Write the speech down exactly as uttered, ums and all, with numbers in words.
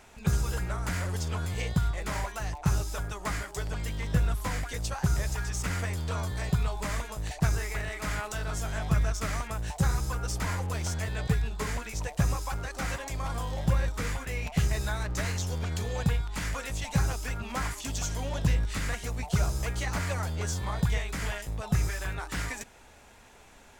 New for the nine, original hit and all that. I hooked up the rhyme and rhythm to get in the funky track. As you see, Paint Dog ain't no rumor. Have to get it going, let us something about that summer. Time for the small waist and the big booties. They come up out that closet to meet my homeboy Rudy. And nowadays we'll be doing it. But if you got a big mouth, you just ruined it. Now here we go. And Calgon, it's my game plan. Believe it or not. Cause